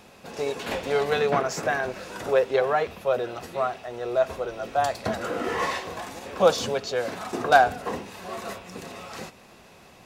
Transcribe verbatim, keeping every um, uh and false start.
You really want to stand with your right foot in the front and your left foot in the back and push with your left.